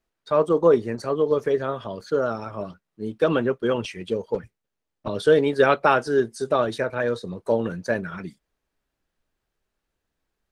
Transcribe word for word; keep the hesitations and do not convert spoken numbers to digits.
操作过，以前操作过非常好色啊，哈，你根本就不用学就会，哦，所以你只要大致知道一下它有什么功能在哪里。